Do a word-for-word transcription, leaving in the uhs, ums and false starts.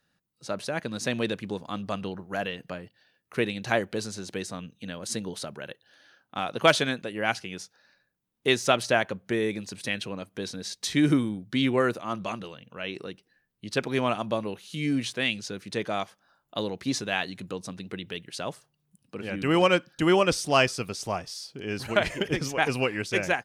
Substack in the same way that people have unbundled Reddit by creating entire businesses based on, you know, a single subreddit. Uh, the question that you're asking is, is Substack a big and substantial enough business to be worth unbundling, right? Like, you typically want to unbundle huge things. So if you take off a little piece of that, you could build something pretty big yourself. But if yeah, you, do we want to do we want a slice of a slice? Is what right, is, exactly. is what you're saying? Exactly.